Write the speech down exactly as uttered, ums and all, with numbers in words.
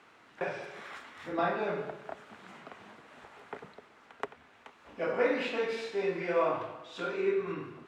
Gemeinde, der Predigtext, den wir soeben